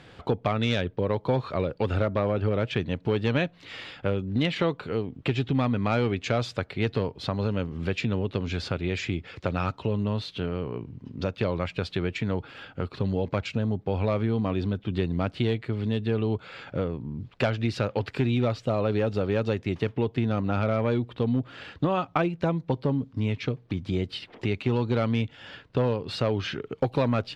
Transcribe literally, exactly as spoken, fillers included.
kopaný aj po rokoch, ale odhrabávať ho radšej nepôjdeme. Dnešok, keďže tu máme májový čas, tak je to samozrejme väčšinou o tom, že sa rieši tá náklonnosť. Zatiaľ našťastie väčšinou k tomu opačnému pohlaviu. Mali sme tu deň matiek v nedeľu. Každý sa odkrýva stále viac a viac. Aj tie teploty nám nahrávajú k tomu. No a aj tam potom niečo vidieť. Tie kilogramy, to sa už oklamať